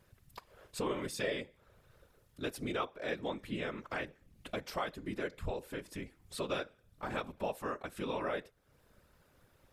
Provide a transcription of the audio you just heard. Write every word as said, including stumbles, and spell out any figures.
So when we say, let's meet up at one p m, I, I try to be there at twelve fifty, so that I have a buffer, I feel alright.